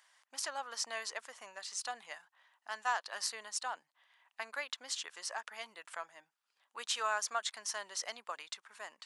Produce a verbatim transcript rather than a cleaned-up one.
Mister Lovelace knows everything that is done here, and that as soon as done, and great mischief is apprehended from him, which you are as much concerned as anybody to prevent.